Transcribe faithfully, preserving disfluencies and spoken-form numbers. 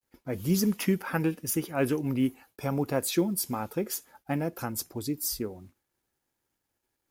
Bei diesem Typ handelt es sich also um die Permutationsmatrix einer Transposition.